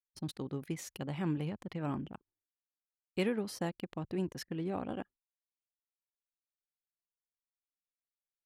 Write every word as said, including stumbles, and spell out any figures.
som stod och viskade hemligheter till varandra. Är du då säker på att du inte skulle göra det?